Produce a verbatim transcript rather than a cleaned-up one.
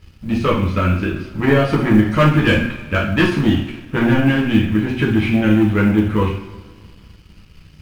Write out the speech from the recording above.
the circumstances, we are supremely confident that this week, preliminary week, which is traditionally when the court